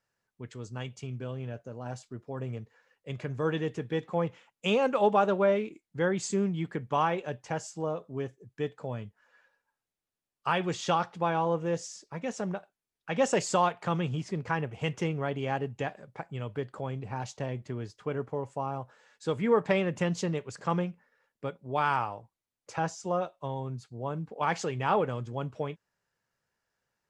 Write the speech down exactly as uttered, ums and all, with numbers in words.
which was nineteen billion at the last reporting, and and converted it to Bitcoin. And oh, by the way, very soon you could buy a Tesla with Bitcoin. I was shocked by all of this. I guess I'm not, I guess I saw it coming. He's been kind of hinting, right? He added, you know, Bitcoin hashtag to his Twitter profile. So if you were paying attention, it was coming. But wow, Tesla owns one, well, actually now it owns one point